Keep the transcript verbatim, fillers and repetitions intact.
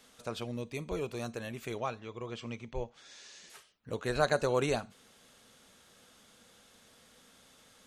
hasta el segundo tiempo, y el otro día en Tenerife igual. Yo creo que es un equipo, lo que es la categoría,